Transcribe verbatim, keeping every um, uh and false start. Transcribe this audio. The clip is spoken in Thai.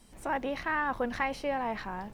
สวัสดีค่ะคนไข้ชื่ออะไรคะ